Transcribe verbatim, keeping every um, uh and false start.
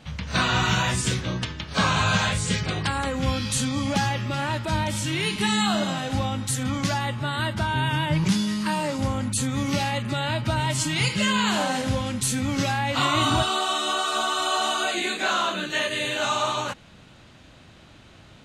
Bicycle, bicycle. I want to ride my bicycle. I want to ride my bike. I want to ride my bicycle. I want to ride it. Oh, you're gonna let it all.